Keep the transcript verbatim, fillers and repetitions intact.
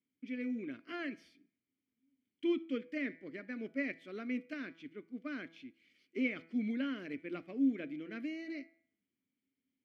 ce n'è una, anzi, tutto il tempo che abbiamo perso a lamentarci, preoccuparci e accumulare per la paura di non avere,